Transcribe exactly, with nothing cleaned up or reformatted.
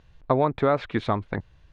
I want to ask you something.